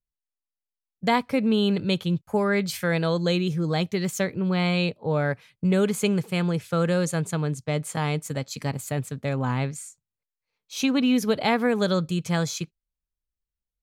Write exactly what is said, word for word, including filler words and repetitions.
That could mean making porridge for an old lady who liked it a certain way, or noticing the family photos on someone's bedside so that she got a sense of their lives. She would use whatever little details she